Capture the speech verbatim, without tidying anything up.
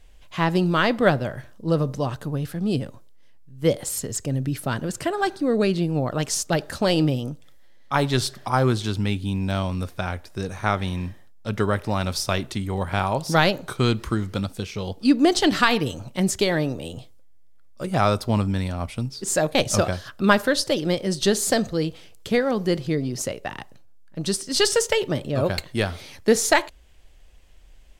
having my brother live a block away from you. This is going to be fun. It was kind of like you were waging war, like like claiming. I just, I was just making known the fact that having a direct line of sight to your house right. could prove beneficial. You mentioned hiding and scaring me. Oh, yeah, that's one of many options. It's okay. So okay. my first statement is just simply, Carol did hear you say that. I'm just, it's just a statement, Yoke. Okay. Yeah. The second